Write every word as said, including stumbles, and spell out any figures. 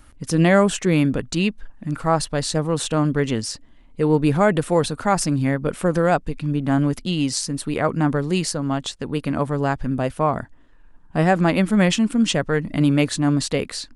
It's a narrow stream, but deep and crossed by several stone bridges. It will be hard to force a crossing here, but further up it can be done with ease, since we outnumber Lee so much that we can overlap him by far. I have my information from Shepard, and he makes no mistakes.